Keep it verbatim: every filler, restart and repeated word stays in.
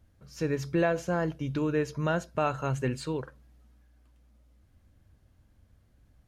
Se desplaza a altitudes más bajas del sur.